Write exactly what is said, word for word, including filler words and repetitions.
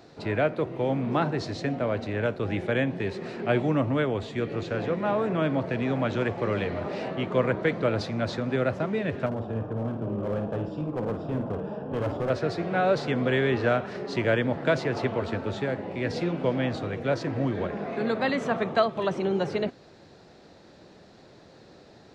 Bachilleratos con más de sesenta bachilleratos diferentes, algunos nuevos y otros ayornados, y no hemos tenido mayores problemas. Y con respecto a la asignación de horas también, estamos en este momento en un noventa y cinco por ciento de las horas asignadas y en breve ya llegaremos casi al cien por ciento, o sea que ha sido un comienzo de clases muy bueno. Los locales afectados por las inundaciones